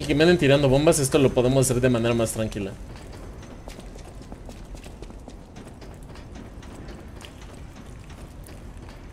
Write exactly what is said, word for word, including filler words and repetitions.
Que me anden tirando bombas, esto lo podemos hacer de manera más tranquila.